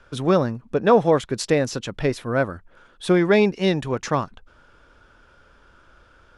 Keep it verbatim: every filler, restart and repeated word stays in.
was willing, but no horse could stand such a pace forever, so he reined in to a trot.